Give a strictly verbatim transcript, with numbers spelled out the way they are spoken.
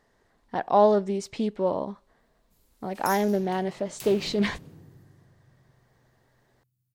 at all of these people. Like, I am the manifestation